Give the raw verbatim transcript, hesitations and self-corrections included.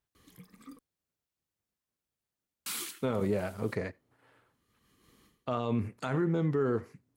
Oh yeah, okay. Um, I remember.